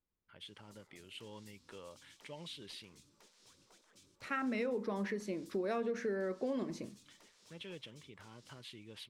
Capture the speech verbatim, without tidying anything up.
还是它的比如说那个装饰性？它没有装饰性，主要就是功能性。那这个整体它它是一个什